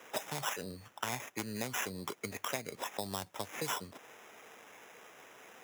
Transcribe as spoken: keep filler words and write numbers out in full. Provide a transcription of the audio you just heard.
Often I've been mentioned in the credits for my proficiency